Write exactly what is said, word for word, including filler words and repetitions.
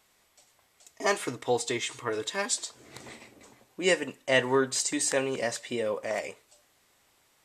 And for the pull station part of the test, we have an Edwards two seventy S P O A.